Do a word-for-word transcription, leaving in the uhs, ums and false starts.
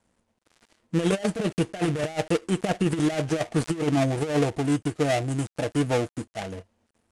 Nelle altre città liberate i capi villaggio acquisirono un ruolo politico e amministrativo ufficiale.